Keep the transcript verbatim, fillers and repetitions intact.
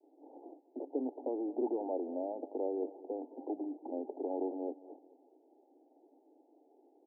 Chcemy stworzyć drugą marinę, która jest w części publicznej, którą również